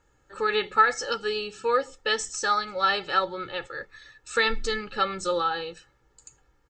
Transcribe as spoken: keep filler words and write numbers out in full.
Recorded parts of the fourth best-selling live album ever, "Frampton Comes Alive".